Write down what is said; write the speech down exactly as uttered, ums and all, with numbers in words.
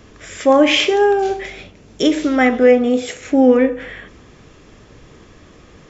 For sure, if my brain is full,